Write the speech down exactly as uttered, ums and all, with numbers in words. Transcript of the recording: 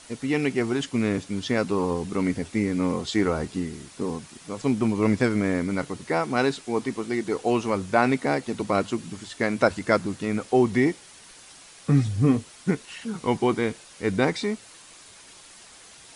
πηγαίνουν και βρίσκουν στην ουσία το προμηθευτή ενός ήρωα εκεί, το, το, αυτό που τον προμηθεύει με, με ναρκωτικά. Μ' αρέσει που ο τύπος λέγεται Oswald Danica και το παρατσούκι του φυσικά είναι τα αρχικά του και είναι ο ντι. Οπότε εντάξει.